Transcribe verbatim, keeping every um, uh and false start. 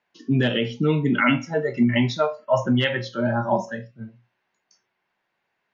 in der Rechnung den Anteil der Gemeinschaft aus der Mehrwertsteuer herausrechnen.